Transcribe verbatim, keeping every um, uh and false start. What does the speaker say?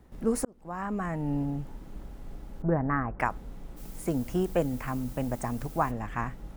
รู้สึกว่ามันเบื่อหน่ายกับสิ่งที่เป็นทำเป็นประจำทุกวันเหรอคะ